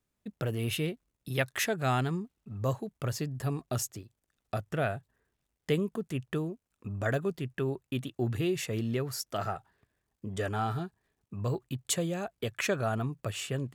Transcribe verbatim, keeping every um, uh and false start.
प्रदेशे यक्षगानं बहु प्रसिद्धम् अस्ति अत्र तेङ्कुतिट्टु बडगुतिट्टु इति उभे शैल्यौ स्तः जनाः बहु इच्छया यक्षगानं पश्यन्ति